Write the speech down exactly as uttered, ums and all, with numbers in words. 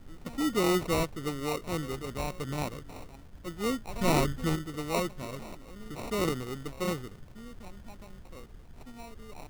A few days after the war ended at Appomattox, a great crowd came to the White House to serenade the president.